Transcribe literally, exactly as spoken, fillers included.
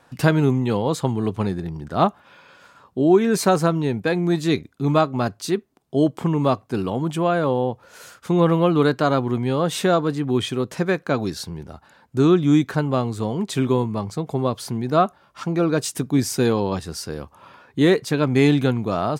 비타민 음료 선물로 보내드립니다. 오일사삼 님 백뮤직 음악 맛집 오픈 음악들 너무 좋아요. 흥얼흥얼 노래 따라 부르며 시아버지 모시러 태백 가고 있습니다. 늘 유익한 방송 즐거운 방송 고맙습니다. 한결같이 듣고 있어요 하셨어요. 예, 제가 매일견과